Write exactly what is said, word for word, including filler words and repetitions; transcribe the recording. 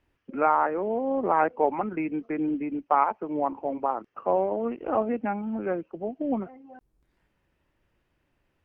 ลายโอ้ลายก็มันดินเป็นดินป่าสงวนของบ้านเขาเอาเฮ็ดหยังเลยก็บ่ฮู้นะ